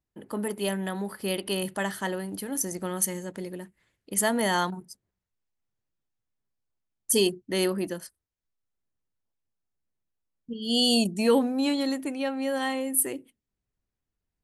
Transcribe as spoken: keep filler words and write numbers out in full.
convertida en una mujer que es para Halloween. Yo no sé si conoces esa película. Esa me daba mucho. Sí, de dibujitos. Sí, Dios mío, yo le tenía miedo a ese.